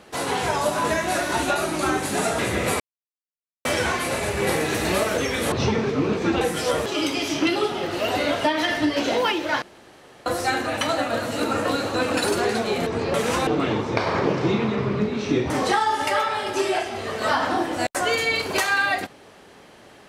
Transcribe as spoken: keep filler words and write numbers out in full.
Час самое интересное.